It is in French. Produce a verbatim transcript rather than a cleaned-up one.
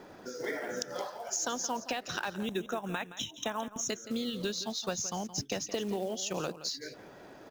cinq cent quatre avenue de Cormac, quarante-sept mille deux cent soixante Castelmoron-sur-Lot.